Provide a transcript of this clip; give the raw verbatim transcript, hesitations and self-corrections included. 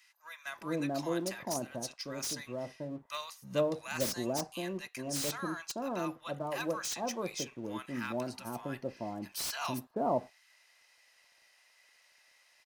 remembering, remembering the context, the context that it's addressing both the both blessings, the blessings and the concerns, and the concerns about, about whatever, whatever situation, situation one happens, one to, happens find to find himself. himself.